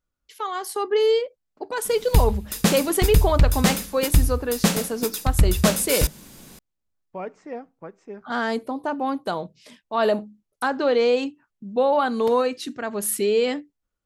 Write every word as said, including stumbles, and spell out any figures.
falar sobre o passeio de novo. E aí você me conta como é que foi esses outros, esses outros passeios, pode ser? Pode ser, pode ser. Ah, então tá bom, então. Olha, adorei. Boa noite para você.